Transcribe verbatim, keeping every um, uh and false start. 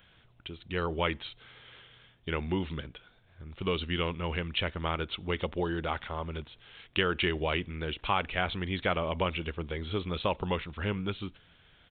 which is Garrett White's, you know, movement. And for those of you who don't know him, check him out. It's wake up warrior dot com, and it's Garrett J. White, and there's podcasts. I mean, he's got a, a bunch of different things. This isn't a self-promotion for him. This is